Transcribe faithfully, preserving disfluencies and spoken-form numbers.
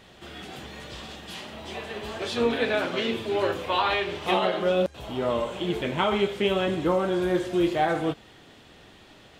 What you looking at me for? Fine. Alright, bro. Yo, Ethan, how are you feeling going into this week as